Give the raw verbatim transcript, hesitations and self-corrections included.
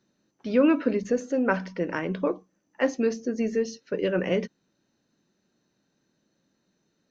Die junge Polizistin machte den Eindruck, als müsste sie sich vor ihren Eltern